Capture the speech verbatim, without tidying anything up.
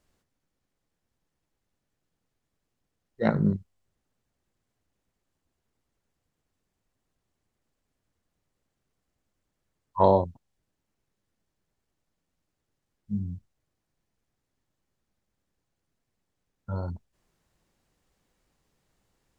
Dạ. Ồ. Ừ. À.